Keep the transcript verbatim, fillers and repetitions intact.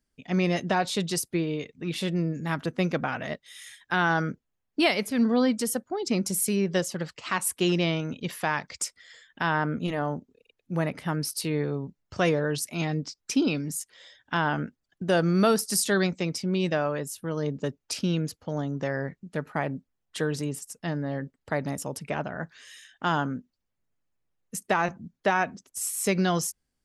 I mean, it, that should just be, you shouldn't have to think about it. Um, yeah, it's been really disappointing to see the sort of cascading effect, um, you know, when it comes to players and teams. Um, the most disturbing thing to me, though, is really the teams pulling their, their Pride jerseys and their Pride nights all together. Um, that, that signals